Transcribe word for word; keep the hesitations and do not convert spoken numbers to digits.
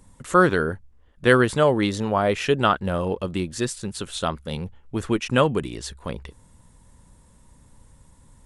Further, there is no reason why I should not know of the existence of something with which nobody is acquainted.